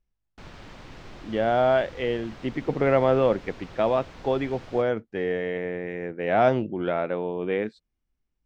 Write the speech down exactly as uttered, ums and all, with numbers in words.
Ya el típico programador que picaba código fuerte de Angular o de eso,